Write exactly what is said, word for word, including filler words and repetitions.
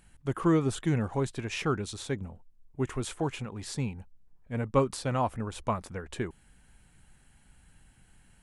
The crew of the schooner hoisted a shirt as a signal, which was fortunately seen, and a boat sent off in response thereto.